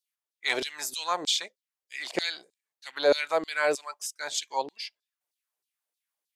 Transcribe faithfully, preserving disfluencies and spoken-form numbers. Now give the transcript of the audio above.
evrimimizde olan bir şey. İlkel kabilelerden beri her zaman kıskançlık olmuş.